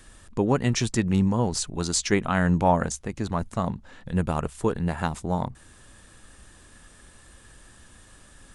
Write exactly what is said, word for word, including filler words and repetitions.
But what interested me most was a straight iron bar as thick as my thumb and about a foot and a half long.